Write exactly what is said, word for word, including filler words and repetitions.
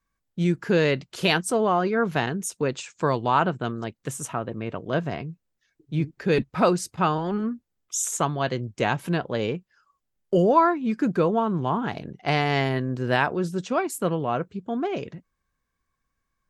You could cancel all your events, which for a lot of them, like this is how they made a living. You could postpone somewhat indefinitely, or you could go online. And that was the choice that a lot of people made.